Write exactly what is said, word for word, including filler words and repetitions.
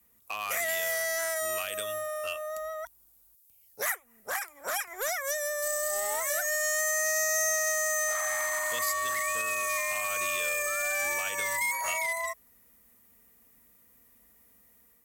Audio, light 'em up. Bustin' Fur Audio, light 'em up.